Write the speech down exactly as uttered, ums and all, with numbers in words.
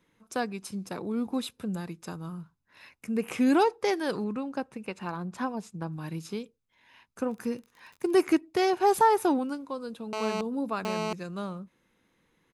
갑자기 진짜 울고 싶은 날 있잖아. 근데 그럴 때는 울음 같은 게 잘 안 참아진단 말이지. 그럼 그, 근데 그때 회사에서 우는 거는 정말 너무 말이 안 되잖아.